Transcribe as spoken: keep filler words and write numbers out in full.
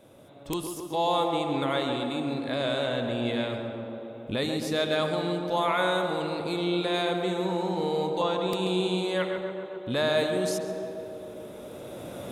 تسقى من عين آنية ليس لهم طعام إلا من ضريع لا يسقى